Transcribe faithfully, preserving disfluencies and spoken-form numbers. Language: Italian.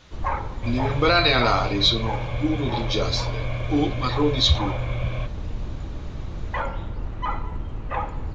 Le membrane alari sono bruno-grigiastre o marroni scure.